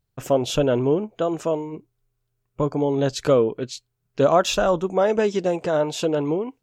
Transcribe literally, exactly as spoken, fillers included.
van Sun and Moon dan van Pokémon Let's Go. Het, de artstyle doet mij een beetje denken aan Sun and Moon.